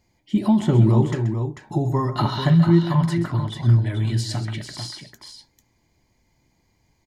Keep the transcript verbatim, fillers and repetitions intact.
He also he wrote, also wrote over a hundred articles on various subjects. subjects.